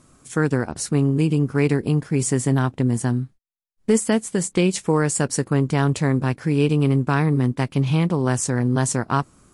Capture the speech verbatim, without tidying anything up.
Further upswing leading greater increases in optimism. This sets the stage for a subsequent downturn by creating an environment that can handle lesser and lesser op-